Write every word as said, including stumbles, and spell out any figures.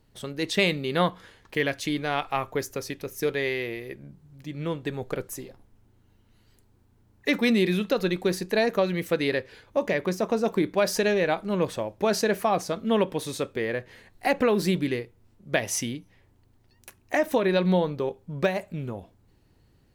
sono decenni, no? Che la Cina ha questa situazione di non democrazia. E quindi il risultato di queste tre cose mi fa dire, ok, questa cosa qui può essere vera? Non lo so. Può essere falsa? Non lo posso sapere. È plausibile? Beh sì. È fuori dal mondo? Beh no.